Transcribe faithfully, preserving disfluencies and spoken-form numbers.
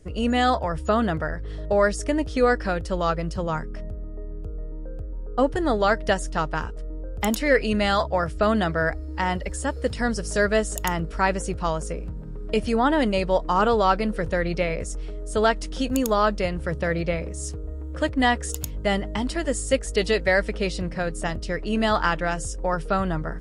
email or phone number, or scan the Q R code to log into Lark. Open the Lark desktop app. Enter your email or phone number and accept the terms of service and privacy policy. If you want to enable auto login for thirty days, select Keep Me Logged In for thirty days. Click Next, then enter the six-digit verification code sent to your email address or phone number.